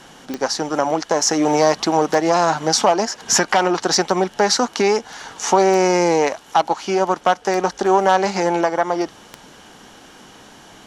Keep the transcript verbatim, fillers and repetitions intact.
aplicación de una multa de seis unidades tributarias mensuales, cercano a los trescientos mil pesos, que fue acogida por parte de los tribunales en la gran mayoría